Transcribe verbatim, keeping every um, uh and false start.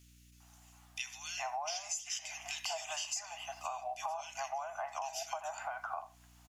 Wir wollen, wir wollen schließlich kein natürliches Europa. Wir wollen ein Europa der Völker.